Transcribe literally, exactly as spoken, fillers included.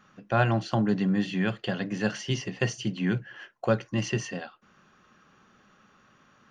Pas l'ensemble des mesures, car l'exercice est fastidieux, quoique nécessaire.